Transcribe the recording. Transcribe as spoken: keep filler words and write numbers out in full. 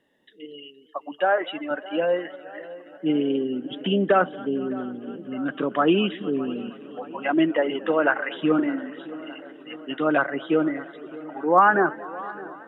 eh, facultades y universidades eh, distintas de, de nuestro país. Eh, obviamente hay de todas las regiones, de, de todas las regiones urbanas.